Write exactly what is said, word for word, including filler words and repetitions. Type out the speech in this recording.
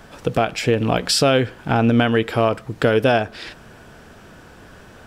the battery in like so, and the memory card would go there.